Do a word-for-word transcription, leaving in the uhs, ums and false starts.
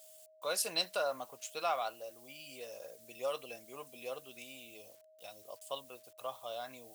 كويس ان انت ما كنتش بتلعب على الوي بلياردو، لان بيقولوا البلياردو دي يعني الاطفال بتكرهها يعني،